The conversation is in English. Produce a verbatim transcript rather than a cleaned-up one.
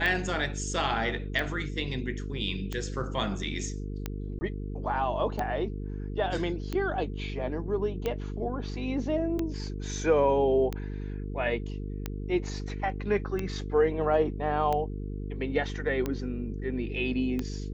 lands on its side, everything in between, just for funsies. Re- wow, okay. Yeah, I mean, here I generally get four seasons, so, like, it's technically spring right now. I mean, yesterday it was in, in the eighties.